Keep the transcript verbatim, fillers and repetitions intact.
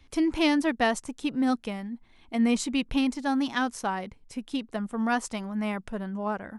Tin pans are best to keep milk in, and they should be painted on the outside to keep them from rusting when they are put in water.